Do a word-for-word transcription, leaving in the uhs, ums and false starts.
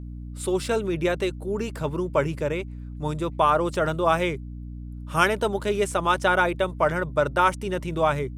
Social media ते कूड़ी ख़बरूं पढ़ी करे मुंहिंजो पारो चढ़ंदो आहे। हाणे त मूंखे इहे समाचार आइटम पढ़णु बर्दाश्त ई न थींदो आहे।